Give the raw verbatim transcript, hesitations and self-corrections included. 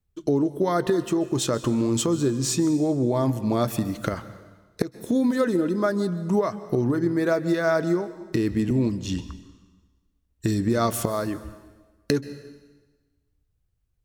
olukwata ekyokusatu mu nsozi ezisinga obuwanvu mu Afirika. Ekkuumiro lino limanyiddwa olw'ebimera byalyo ebirungi. Ebyafaayo.